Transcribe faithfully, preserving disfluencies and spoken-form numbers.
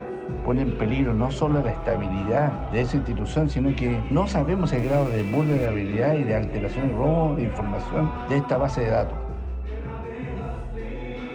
pone en peligro no solo la estabilidad de esa institución, sino que no sabemos el grado de vulnerabilidad y de alteración y robo de información de esta base de datos.